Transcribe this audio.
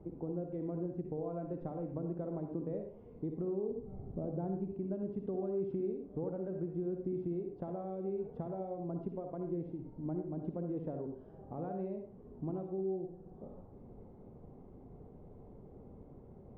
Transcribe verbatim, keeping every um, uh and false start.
కొందరికి ఎమర్జెన్సీ పోవాలంటే చాలా ఇబ్బందికరం అవుతుంటే ఇప్పుడు దానికి కింద నుంచి తోవ తీసి రోడ్ అండర్ బ్రిడ్జ్ తీసి చాలా అది చాలా మంచి పని చేసి మంచి పని చేశారు. అలానే మనకు